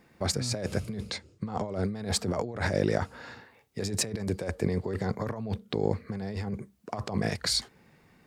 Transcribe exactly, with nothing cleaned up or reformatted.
vasta mm. se, että, että nyt mä olen menestyvä urheilija ja sitten se identiteetti niin kuin ikään kuin romuttuu, menee ihan atomeiksi.